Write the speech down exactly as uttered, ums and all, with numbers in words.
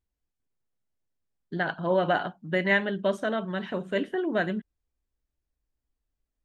لا، هو بقى بنعمل بصلة بملح وفلفل وبعدين